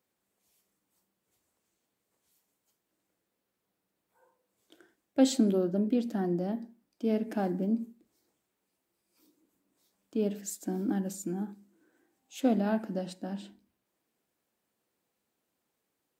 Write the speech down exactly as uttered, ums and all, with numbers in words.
Başını doladım. Bir tane de diğer kalbin diğer fıstığın arasına şöyle arkadaşlar